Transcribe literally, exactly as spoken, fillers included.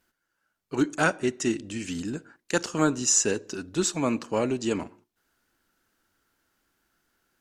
Rue A et T Duville, quatre-vingt-dix-sept, deux cent vingt-trois Le Diamant